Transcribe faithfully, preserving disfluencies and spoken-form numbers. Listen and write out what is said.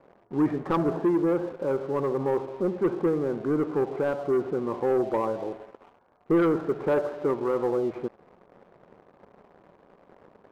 we should come to see this as one of the most interesting and beautiful chapters in the whole Bible. Here is the text of Revelation.